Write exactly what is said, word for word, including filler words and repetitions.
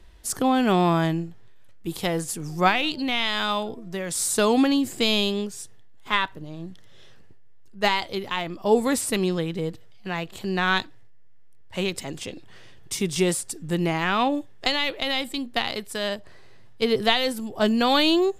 what's going on, because right now there's so many things happening that it, I am overstimulated and I cannot pay attention to just the now. And I and I think that it's a it that is annoying